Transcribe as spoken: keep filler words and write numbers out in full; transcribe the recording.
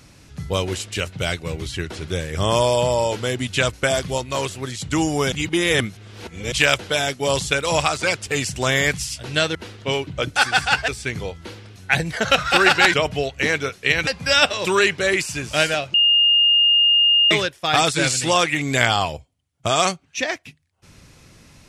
Well, I wish Jeff Bagwell was here today. Oh, maybe Jeff Bagwell knows what he's doing. He in. Jeff Bagwell said, oh, how's that taste, Lance? Another. Oh, a, a single. I know. Three base double and a, and a, I know. Three bases. I know. At how's he slugging now? Huh? Check.